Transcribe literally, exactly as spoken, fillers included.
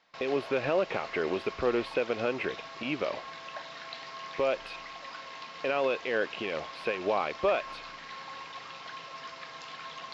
It was the helicopter. It was the Proto seven hundred Evo. But, and I'll let Eric, you know, say why, but